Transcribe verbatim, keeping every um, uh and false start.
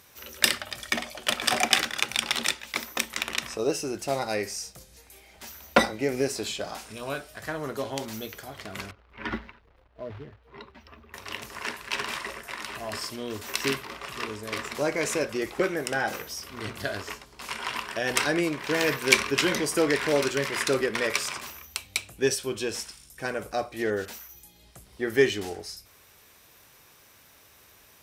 So this is a ton of ice. I'll give this a shot. You know what? I kind of want to go home and make a cocktail now. Oh, here. All smooth. See? Like I said, the equipment matters. It does. And, I mean, granted, the, the drink will still get cold, the drink will still get mixed. This will just kind of up your, your visuals.